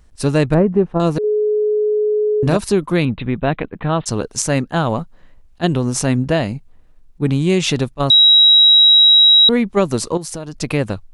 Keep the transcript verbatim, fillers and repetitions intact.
So they bade their father, and after agreeing to be back at the castle at the same hour, and on the same day, when a year should have passed, the three brothers all started together.